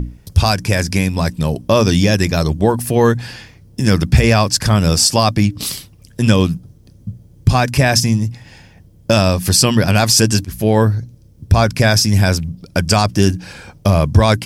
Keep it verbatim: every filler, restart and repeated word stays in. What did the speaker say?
podcast game like no other. Yeah, they got to work for it. You know, the payout's kind of sloppy. You know, podcasting, uh, for some reason, and I've said this before, podcasting has adopted uh, broadcast.